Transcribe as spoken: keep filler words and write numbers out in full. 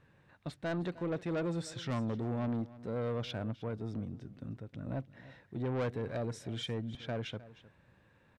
Aztán gyakorlatilag az összes rangadó, amit vasárnap volt, az mind döntetlen lett. Ugye volt először is egy Sárisepp